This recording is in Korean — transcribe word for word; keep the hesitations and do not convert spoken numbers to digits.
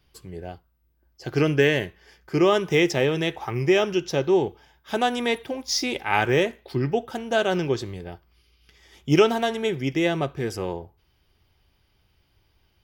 없습니다. 자, 그런데 그러한 대자연의 광대함조차도 하나님의 통치 아래 굴복한다라는 것입니다. 이런 하나님의 위대함 앞에서